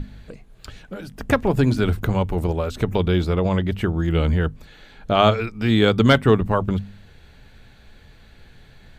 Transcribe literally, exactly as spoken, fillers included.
A couple of things that have come up over the last couple of days that I want to get your read on here. Uh, the uh, the Metro Department